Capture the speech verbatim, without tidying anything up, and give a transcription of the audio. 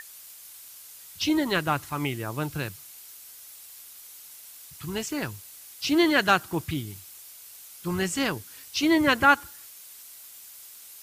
Cine ne-a dat familia, vă întreb? Dumnezeu. Cine ne-a dat copiii? Dumnezeu. Cine ne-a dat